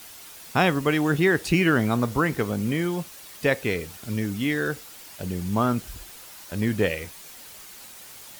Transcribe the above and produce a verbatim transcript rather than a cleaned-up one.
Hi, everybody. We're here teetering on the brink of a new decade, a new year, a new month, a new day.